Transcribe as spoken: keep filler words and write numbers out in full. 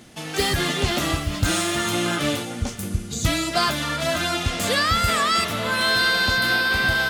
Shoebop, dark brown.